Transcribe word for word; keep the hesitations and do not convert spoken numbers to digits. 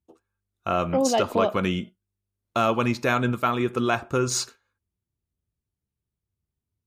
Um, oh, stuff like, like when he uh, when he's down in the Valley of the Lepers.